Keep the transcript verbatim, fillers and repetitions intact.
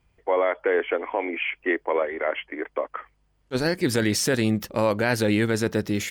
alá teljesen hamis képaláírást írtak. Az elképzelés szerint a gázai övezetet és